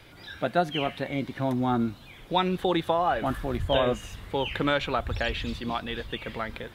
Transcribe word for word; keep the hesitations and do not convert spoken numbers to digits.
But it does go up to Anticon one. one forty-five. one forty-five. For commercial applications, you might need a thicker blanket.